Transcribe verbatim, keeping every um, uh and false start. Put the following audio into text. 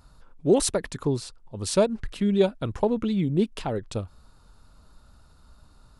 wore spectacles of a certain peculiar and probably unique character.